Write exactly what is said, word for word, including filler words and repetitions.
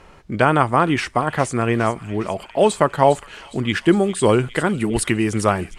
Danach war die Sparkassenarena wohl auch ausverkauft und die Stimmung soll grandios gewesen sein.